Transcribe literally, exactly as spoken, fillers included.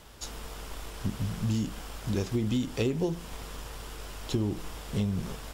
be that we be able to in